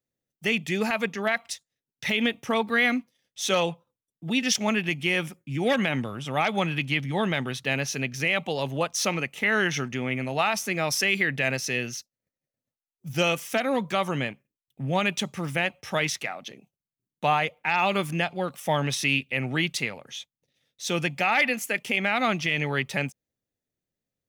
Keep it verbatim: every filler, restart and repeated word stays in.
They do have a direct payment program. So we just wanted to give your members, or I wanted to give your members, Dennis, an example of what some of the carriers are doing. And the last thing I'll say here, Dennis, is the federal government wanted to prevent price gouging by out-of-network pharmacy and retailers. So the guidance that came out on January tenth